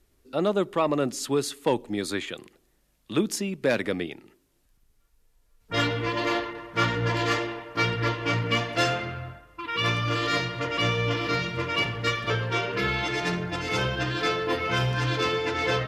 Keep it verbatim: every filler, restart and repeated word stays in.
Another prominent Swiss folk musician, Luzi Bergamin.